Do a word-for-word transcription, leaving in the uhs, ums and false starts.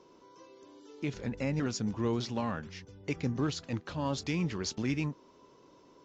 If an aneurysm grows large, it can burst and cause dangerous bleeding.